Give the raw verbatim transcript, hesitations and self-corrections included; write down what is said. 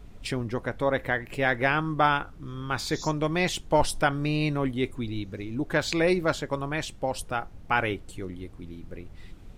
c'è un giocatore che ha gamba, ma secondo me sposta meno gli equilibri. Lucas Leiva secondo me sposta parecchio gli equilibri.